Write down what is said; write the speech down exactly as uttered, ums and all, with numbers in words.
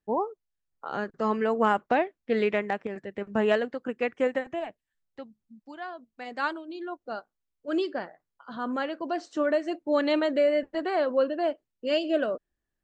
वो अ, तो हम लोग वहां पर गिल्ली डंडा खेलते थे, भैया लोग तो क्रिकेट खेलते थे। तो पूरा मैदान उन्हीं लोग का, उन्हीं का है। हमारे को बस छोटे से कोने में दे देते थे, बोलते थे यही खेलो।